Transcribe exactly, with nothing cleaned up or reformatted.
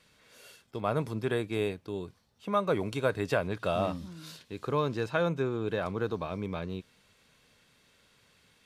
또 많은 분들에게 또 희망과 용기가 되지 않을까 음. 그런 이제 사연들에 아무래도 마음이 많이